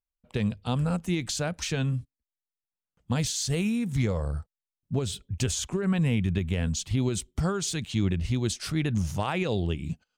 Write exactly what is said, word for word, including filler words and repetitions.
I'm not the exception. My Savior was discriminated against. He was persecuted. He was treated vilely